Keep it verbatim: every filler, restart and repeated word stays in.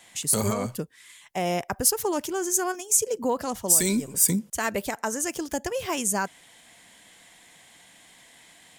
escroto. Uhum. É, a pessoa falou aquilo, às vezes ela nem se ligou que ela falou sim, aquilo. Sim, sim. Sabe? É que, às vezes aquilo tá tão enraizado